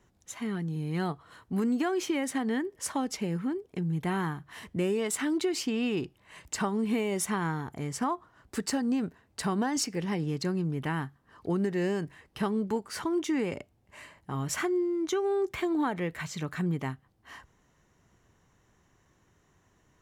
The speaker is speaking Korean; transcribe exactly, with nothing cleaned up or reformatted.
사연이에요. 문경시에 사는 서재훈입니다. 내일 상주시 정회사에서 부처님 점안식을 할 예정입니다. 오늘은 경북 성주에 어, 산중탱화를 가지러 갑니다.